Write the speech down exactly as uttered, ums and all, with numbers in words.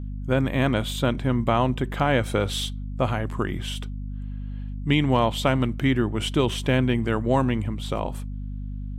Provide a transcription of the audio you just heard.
Then Annas sent him bound to Caiaphas, the high priest. Meanwhile Simon Peter was still standing there warming himself.